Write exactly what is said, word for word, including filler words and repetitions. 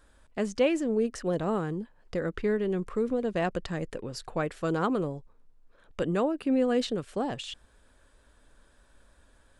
As days and weeks went on, there appeared an improvement of appetite that was quite phenomenal, but no accumulation of flesh.